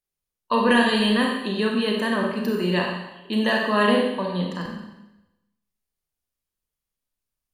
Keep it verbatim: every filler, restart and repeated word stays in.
Obra gehienak hilobietan aurkitu dira, hildakoaren oinetan.